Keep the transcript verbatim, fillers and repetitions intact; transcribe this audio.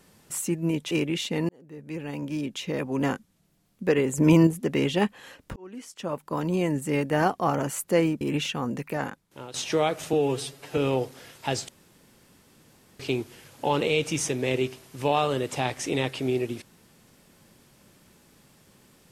سیدنی چیریشن به بیرنگی چه بونه. برز مینز دبیجه پولیس چافگانی زیده آراسته ایریشان دکه. Strike Force Pearl has working on anti-Semitic violent attacks in our community.